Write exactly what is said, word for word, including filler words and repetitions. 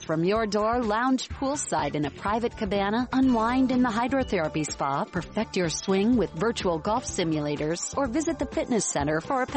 From your door, lounge poolside in a private cabana, unwind in the hydrotherapy spa, perfect your swing with virtual golf simulators, or visit the fitness center for a